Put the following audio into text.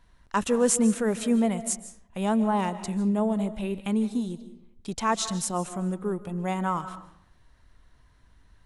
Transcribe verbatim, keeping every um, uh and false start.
After listening for a few minutes, a young lad, to whom no one had paid any heed, detached himself from the group and ran off.